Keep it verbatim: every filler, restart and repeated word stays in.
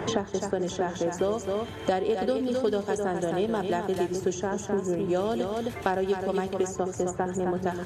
شهرستان شهرضا در اقدامی خداپسندانه مبلغ دویست و شصت میلیون ریال برای کمک به ساخت صحن متخصص